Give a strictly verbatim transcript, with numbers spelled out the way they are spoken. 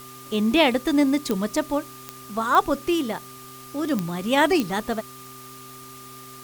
എന്റെ അടുത്ത് നിന്ന് ചുമച്ചപ്പോൾ വാ പൊത്തിയില്ല. ഒരു മര്യാദയില്ലാത്തവൻ.